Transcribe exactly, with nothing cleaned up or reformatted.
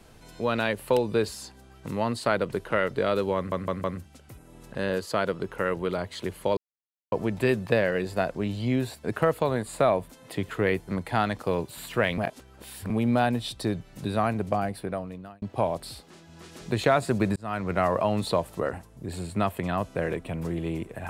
when I fold this on one side of the curve, the other one on one uh, side of the curve will actually follow. What we did there is that we used the curve following itself to create the mechanical strength. We managed to design the bikes with only nine parts. The chassis we designed with our own software. This is nothing out there that can really